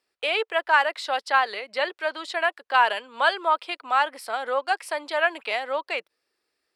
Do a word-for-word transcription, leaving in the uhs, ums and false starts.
एहि प्रकारक शौचालय जल प्रदूषणक कारण मल मौखिक मार्गसँ रोगक सञ्चरणकेँ रोकैत